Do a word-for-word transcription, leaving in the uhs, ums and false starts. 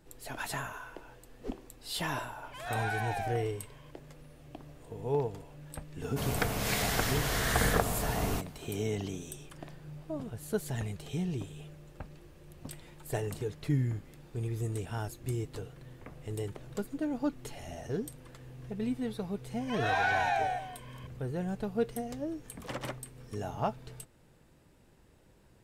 샤바샤 샤 found another prey. Oh, looking Silent Hilly. Oh, so Silent Hilly. Silent Hill two, when he was in the hospital. And then, wasn't there a hotel? I believe there's a hotel over there. Was there not a hotel? Locked?